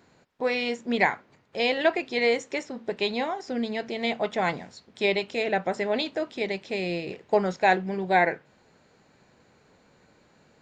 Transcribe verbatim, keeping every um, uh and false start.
Pues mira, él lo que quiere es que su pequeño, su niño tiene ocho años, quiere que la pase bonito, quiere que conozca algún lugar